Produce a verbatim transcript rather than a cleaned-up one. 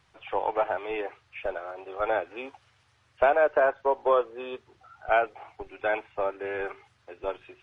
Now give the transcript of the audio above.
شما و همه شنوندگان عزیز. صنعت اسباب بازی از حدوداً سال هزار و سیصد